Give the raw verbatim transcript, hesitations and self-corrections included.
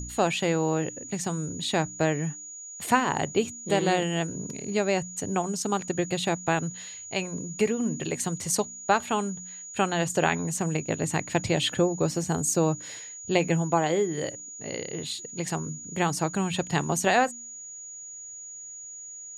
för sig och liksom köper färdigt mm. eller jag vet någon som alltid brukar köpa en, en grund liksom till soppa från, från en restaurang som ligger liksom här kvarterskrog och så sen så lägger hon bara i eh, liksom grönsaker hon köpt hem och sådär.